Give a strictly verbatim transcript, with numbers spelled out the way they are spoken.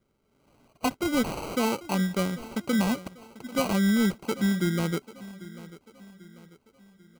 After the saw on the second knot, so I knew it put me below it.